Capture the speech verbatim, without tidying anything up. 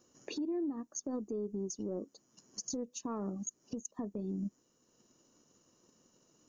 Peter Maxwell Davies wrote, Sir Charles is Pavane.